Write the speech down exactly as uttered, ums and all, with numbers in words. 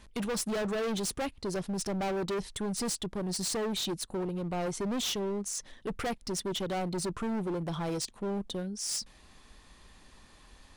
It was the outrageous practice of Mister Meredith to insist upon his associates calling him by his initials, a practice which had earned disapproval in the highest quarters.